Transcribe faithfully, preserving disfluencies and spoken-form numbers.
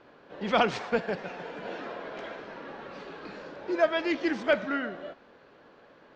Il va le faire. Il avait dit qu'il ne le ferait plus.